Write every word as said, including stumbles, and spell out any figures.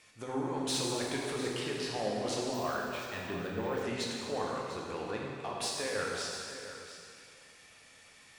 The room selected for the kids' home was large and in the northeast corner of the building, upstairs.